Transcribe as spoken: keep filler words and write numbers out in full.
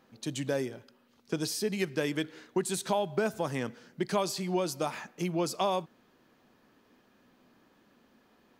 to Judea, to the city of David, which is called Bethlehem, because he was the he was of